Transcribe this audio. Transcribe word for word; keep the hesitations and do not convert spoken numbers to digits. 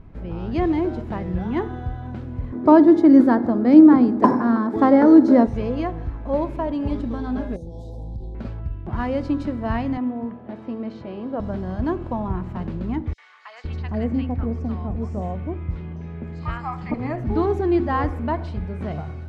aveia, né, de farinha. Pode utilizar também, Maíta, a farelo de aveia ou farinha de banana verde. Aí a gente vai, né, assim, mexendo a banana com a farinha. Aí a gente acrescenta os ovos. Duas unidades batidas, é.